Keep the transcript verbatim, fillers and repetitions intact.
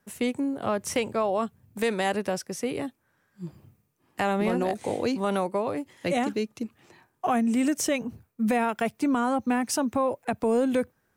trafikken og tænker over, hvem er det, der skal se jer? Mm. Er der mere? Hvornår går I? Hvornår går I? Rigtig ja. vigtigt. Og en lille ting, vær rigtig meget opmærksom på, at både lygt